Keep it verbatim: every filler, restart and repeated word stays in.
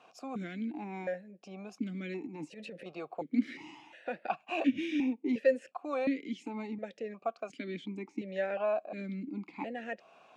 zuhören, äh, die müssen nochmal in das YouTube-Video gucken. Ich finde es cool. Ich sag mal, ich mache den Podcast, glaube ich, schon sechs, sieben Jahre ähm, und keiner hat